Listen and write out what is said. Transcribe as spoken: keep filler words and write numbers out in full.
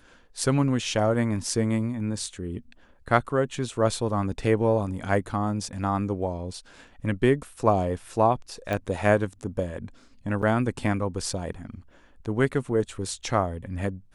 Someone was shouting and singing in the street. Cockroaches rustled on the table, on the icons, and on the walls, and a big fly flopped at the head of the bed and around the candle beside him, the wick of which was charred and had